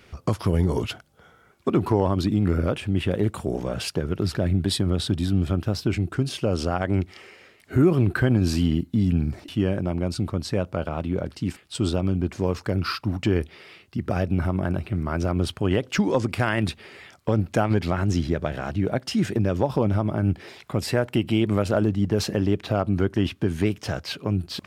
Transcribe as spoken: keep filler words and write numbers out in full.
auf Kroingold. Und im Chor haben Sie ihn gehört, Michael Krovers. Der wird uns gleich ein bisschen was zu diesem fantastischen Künstler sagen. Hören können Sie ihn hier in einem ganzen Konzert bei Radioaktiv zusammen mit Wolfgang Stute. Die beiden haben ein gemeinsames Projekt, Two of a Kind. Und damit waren sie hier bei Radioaktiv in der Woche und haben ein Konzert gegeben, was alle, die das erlebt haben, wirklich bewegt hat. Und